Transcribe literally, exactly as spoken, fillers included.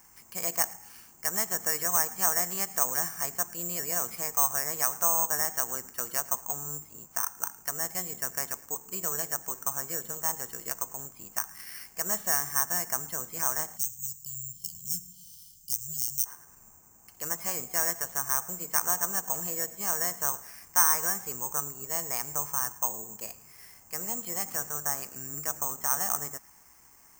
其實嘅咁咧就對咗位之後咧，呢一度咧喺側邊呢度一路車過去咧，有多嘅咧就會做咗一個公子閘啦。咁咧跟住就繼續撥呢度咧就撥過去，呢度中間就做咗一個公子閘。咁咧上下都係咁做之後咧，咁樣車完之後咧就上下公子閘啦。咁啊拱起咗之後咧就戴嗰陣時冇咁易咧舐到塊布嘅。咁跟住咧就到第五個步驟咧，我哋就